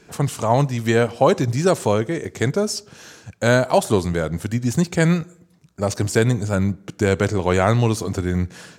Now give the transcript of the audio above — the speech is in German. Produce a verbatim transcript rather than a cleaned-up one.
von Frauen, die wir heute in dieser Folge, ihr kennt das, äh, auslosen werden. Für die, die es nicht kennen, Last Game Standing ist ein der Battle Royale Modus unter den